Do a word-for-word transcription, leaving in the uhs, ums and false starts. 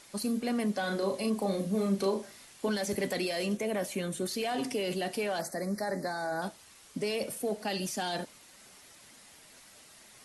implementando en conjunto con la Secretaría de Integración Social, que es la que va a estar encargada de focalizar